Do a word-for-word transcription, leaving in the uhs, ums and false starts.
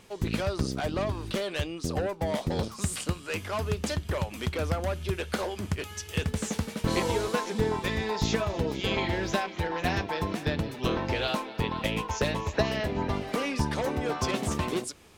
Because I love cannons or balls, they call me Titcomb because I want you to comb your tits. If you listen to this show years after it happened, then look it up, it made sense then. Please comb your tits, it's